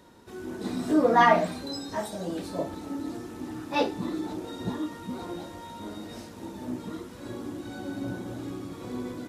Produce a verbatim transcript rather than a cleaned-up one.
杜拉人，他说没错。哎，